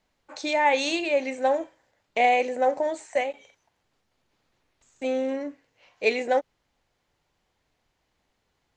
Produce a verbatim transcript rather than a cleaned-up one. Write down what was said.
que aí eles não, é, eles não conseguem, sim, eles não,